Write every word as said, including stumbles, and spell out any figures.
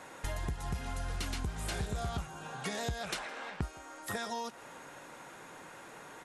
C'est la guerre, frérot.